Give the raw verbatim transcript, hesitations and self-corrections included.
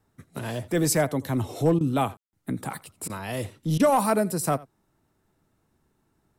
Nej. Det vill säga att de kan hålla en takt. Nej. Jag hade inte satt